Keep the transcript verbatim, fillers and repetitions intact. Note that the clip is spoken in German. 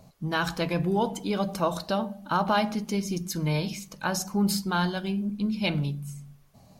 Nach der Geburt ihrer Tochter arbeitete sie zunächst als Kunstmalerin in Chemnitz.